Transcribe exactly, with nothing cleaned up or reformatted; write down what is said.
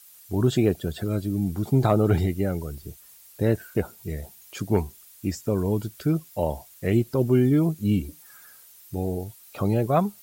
모르시겠죠? 제가 지금 무슨 단어를 얘기한 건지. death, 예, 죽음. is the road to a, A W E. 뭐 경외감,